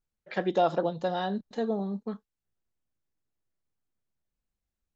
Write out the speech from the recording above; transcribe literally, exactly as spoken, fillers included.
Capita frequentemente comunque.